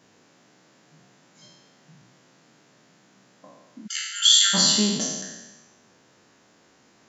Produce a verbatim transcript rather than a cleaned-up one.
Ensuite,